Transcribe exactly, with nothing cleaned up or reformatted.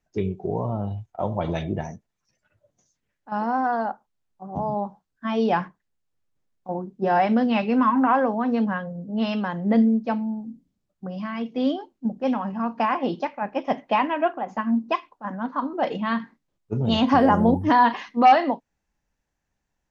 chân của ở ngoài làng Vĩ Đại. À, ồ, hay vậy. Ồ, giờ em mới nghe cái món đó luôn á, nhưng mà nghe mà ninh trong mười hai tiếng một cái nồi kho cá thì chắc là cái thịt cá nó rất là săn chắc và nó thấm vị ha. Đúng rồi. Nghe thôi là muốn ha, với một